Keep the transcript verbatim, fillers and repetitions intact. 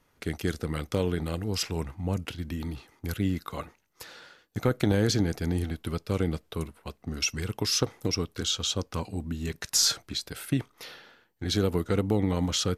kiertämään Tallinnaan, Osloon, Madridiin ja Riikaan. Ja kaikki nämä esineet ja niihin liittyvät tarinat ovat myös verkossa osoitteessa sata objects piste fi. Eli siellä voi käydä bongaamassa,